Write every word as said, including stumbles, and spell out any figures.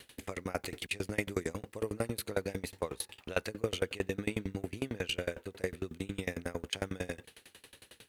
informatyki się znajdują w porównaniu z kolegami z Polski. Dlatego, że kiedy my im mówimy, że tutaj w Lublinie nauczamy